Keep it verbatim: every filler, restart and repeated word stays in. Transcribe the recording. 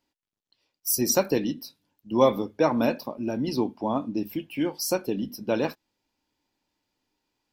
Ces satellites doivent permettre la mise au point des futurs satellites d'alerte.